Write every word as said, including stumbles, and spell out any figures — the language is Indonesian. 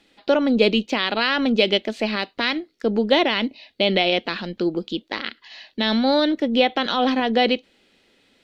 menjadi cara menjaga kesehatan, kebugaran, dan daya tahan tubuh kita. Namun, kegiatan olahraga di